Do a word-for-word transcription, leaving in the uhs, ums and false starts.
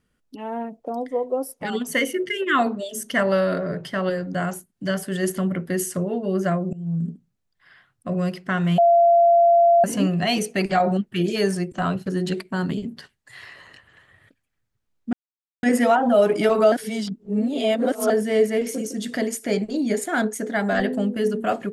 Ah, então eu vou Eu gostar. não sei se tem alguns que ela, que ela dá, dá sugestão para pessoa usar algum, algum equipamento. Hum? Assim, é isso, pegar algum peso e tal e fazer de equipamento. Mas eu adoro. E eu gosto de ver em Emas fazer exercício de calistenia, sabe? Que você trabalha com o peso do próprio